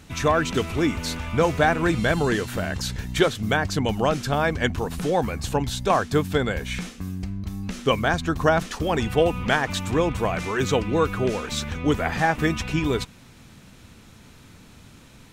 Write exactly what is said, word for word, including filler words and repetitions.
Charge depletes, no battery memory effects, just maximum runtime and performance from start to finish. The Mastercraft twenty volt Max drill driver is a workhorse with a half inch keyless